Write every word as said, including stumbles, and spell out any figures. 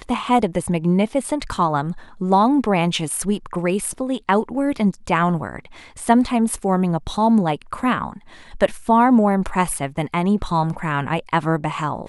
the head of this magnificent column, long branches sweep gracefully outward and downward, sometimes forming a palm-like crown, but far more impressive than any palm crown I ever beheld.